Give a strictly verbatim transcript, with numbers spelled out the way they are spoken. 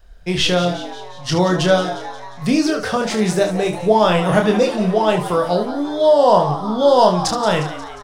Croatia, Georgia. These are countries that make wine or have been making wine for a long, long time.